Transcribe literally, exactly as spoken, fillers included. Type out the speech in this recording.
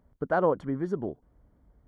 but that ought to be visible.